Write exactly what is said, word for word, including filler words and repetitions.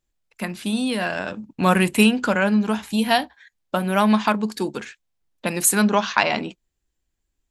كان في آه، مرتين قررنا نروح فيها بانوراما حرب اكتوبر. كان نفسنا نروحها يعني.